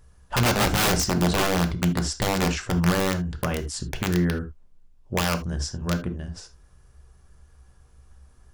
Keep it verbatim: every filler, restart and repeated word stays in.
Hamagavasa was only to be distinguished from land by its superior wildness and ruggedness.